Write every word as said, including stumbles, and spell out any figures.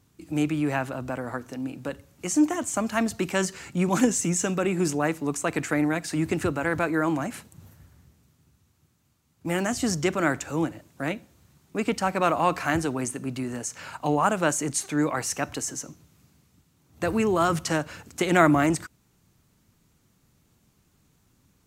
maybe you have a better heart than me, but isn't that sometimes because you want to see somebody whose life looks like a train wreck so you can feel better about your own life? Man, that's just dipping our toe in it, right? We could talk about all kinds of ways that we do this. A lot of us, it's through our skepticism, that we love to, to in our minds,